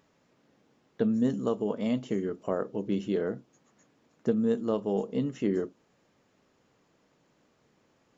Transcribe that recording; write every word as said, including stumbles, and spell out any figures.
The mid-level anterior part will be here. The mid-level inferior